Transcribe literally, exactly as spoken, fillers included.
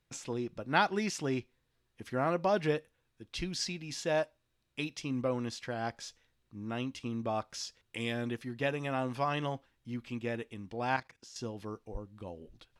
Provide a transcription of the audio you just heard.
Lastly, but not leastly, if you're on a budget, the two C D set, eighteen bonus tracks, nineteen bucks. And if you're getting it on vinyl, you can get it in black, silver, or gold.